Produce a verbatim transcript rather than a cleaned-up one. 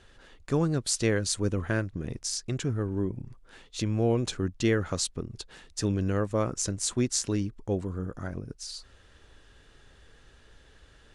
Going upstairs with her handmaids into her room, she mourned her dear husband till Minerva sent sweet sleep over her eyelids.